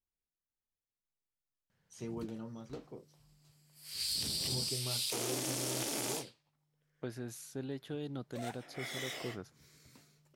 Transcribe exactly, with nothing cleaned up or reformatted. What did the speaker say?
se vuelven aún más locos. Como que más poder, más poder. Pues es el hecho de no tener acceso a las cosas.